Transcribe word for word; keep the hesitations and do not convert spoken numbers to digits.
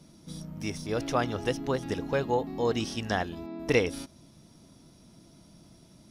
dieciocho años después del juego original. tres.